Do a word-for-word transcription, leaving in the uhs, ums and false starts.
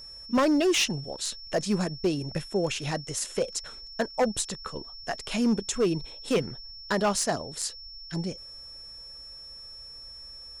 My notion was that you had been, before she had this fit, an obstacle that came between him and ourselves and it.